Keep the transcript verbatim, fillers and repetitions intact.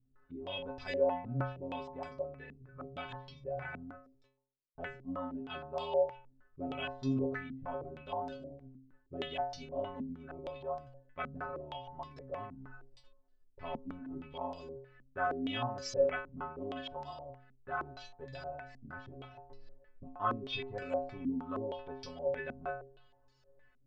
یا به پیامش بازگردانده و بخشیده‌اند از آن الله و رسول و خویشاوندان او و یتیمان و بینوایان و در راه ماندگان، تا این اموال در میان ثروتمندان شما دست به دست نشود و آنچه که رسول الله به شما بدهد